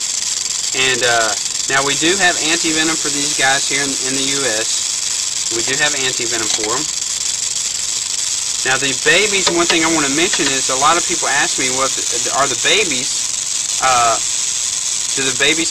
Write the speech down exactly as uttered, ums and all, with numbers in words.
And uh, now we do have anti-venom for these guys here in, in the U S We do have anti-venom for them. Now the babies, one thing I want to mention is a lot of people ask me, well, are the babies, uh, do the babies